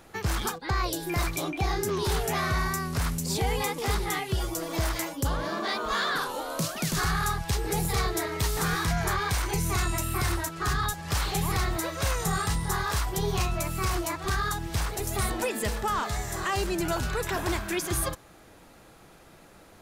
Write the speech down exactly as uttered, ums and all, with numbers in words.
Hopma is makin gembira. Ceriakan harimu dengan minuman pop. Pop bersama, pop pop bersama-sama, pop bersama, pop pop lihat rasanya pop bersama. Spritzer Pop, air mineral berkarbonat terasa